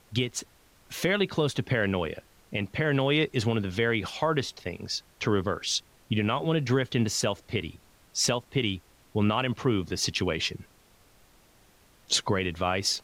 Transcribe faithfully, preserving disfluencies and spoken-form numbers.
gets fairly close to paranoia. And paranoia is one of the very hardest things to reverse. You do not want to drift into self-pity. Self-pity will not improve the situation. It's great advice.